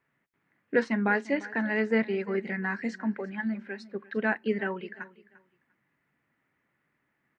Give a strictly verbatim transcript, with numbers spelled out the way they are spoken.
Los embalses, canales de riego y drenajes componían la infraestructura hidráulica.